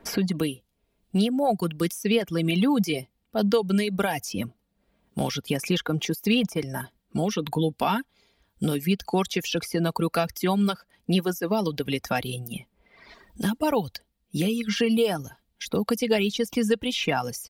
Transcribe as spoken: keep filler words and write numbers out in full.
судьбы. Не могут быть светлыми люди, подобные братьям. Может, я слишком чувствительна, может, глупа, но вид корчившихся на крюках темных не вызывал удовлетворения. Наоборот, я их жалела, что категорически запрещалось.